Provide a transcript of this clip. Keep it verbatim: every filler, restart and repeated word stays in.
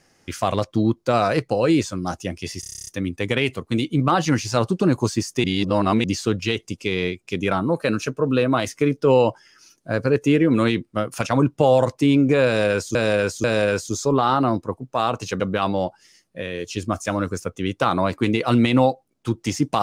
rifarla tutta, e poi sono nati anche i sistemi integrator, quindi immagino ci sarà tutto un ecosistema di soggetti che, che diranno ok, non c'è problema, hai scritto eh, per Ethereum, noi eh, facciamo il porting eh, su, eh, su, eh, su Solana, non preoccuparti, ci abbiamo, eh, ci smazziamo in questa attività, no? E quindi almeno tutti si